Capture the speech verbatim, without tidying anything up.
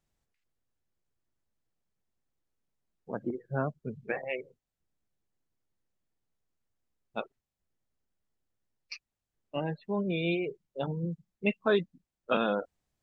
สวัสดีครับคุณแป้งครับเอ่อช่วงนี้ยังไม่ค่อยเอ่อ